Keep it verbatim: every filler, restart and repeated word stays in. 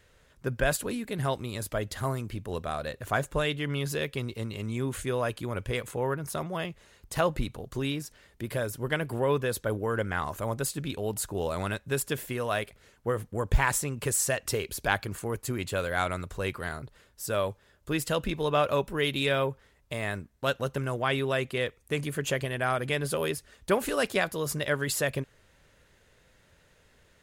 The best way you can help me is by telling people about it. If I've played your music and, and, and you feel like you want to pay it forward in some way, tell people, please, because we're going to grow this by word of mouth. I want this to be old school. I want it, this to feel like we're we're passing cassette tapes back and forth to each other out on the playground. So please tell people about Ope Radio and let, let them know why you like it. Thank you for checking it out. Again, as always, don't feel like you have to listen to every second.